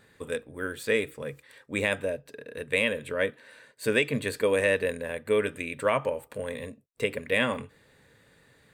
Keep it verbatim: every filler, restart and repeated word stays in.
that we're safe. Like, we have that advantage, right? So they can just go ahead and uh, go to the drop-off point and take them down.